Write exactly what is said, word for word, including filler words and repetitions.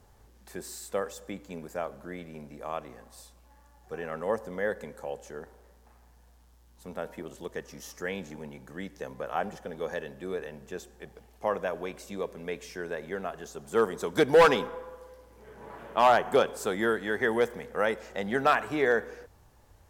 to start speaking without greeting the audience. But in our North American culture, sometimes people just look at you strangely when you greet them, but I'm just going to go ahead and do it, and just it, part of that wakes you up and makes sure that you're not just observing. So, good morning. Good morning. All right, good. So you're you're here with me, right? And you're not here